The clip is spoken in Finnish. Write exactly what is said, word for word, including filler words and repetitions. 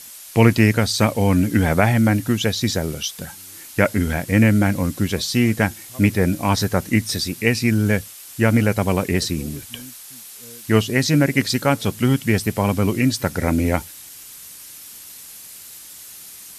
Politiikassa on yhä vähemmän kyse sisällöstä, ja yhä enemmän on kyse siitä, miten asetat itsesi esille ja millä tavalla esiinnyt. Jos esimerkiksi katsot lyhytviestipalvelu Instagramia,